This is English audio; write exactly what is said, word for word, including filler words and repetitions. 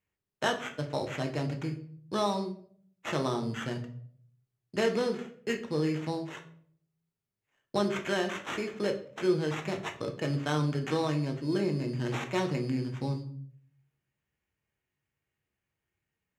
That's the false identity. Wrong, Salon said. They're both equally false. Once dressed, she flipped through her sketchbook and found a drawing of Lynn in her scouting uniform.